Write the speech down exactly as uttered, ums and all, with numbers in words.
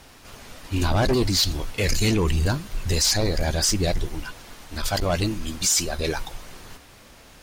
Navarrerismo ergel hori da desagerrarazi behar duguna, Nafarroaren minbizia delako.